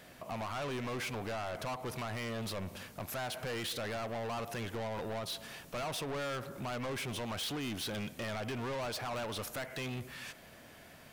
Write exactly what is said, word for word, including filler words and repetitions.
I'm a highly emotional guy. I talk with my hands. I'm, I'm fast-paced. I, got, I want a lot of things going on at once. But I also wear my emotions on my sleeves, and, and I didn't realize how that was affecting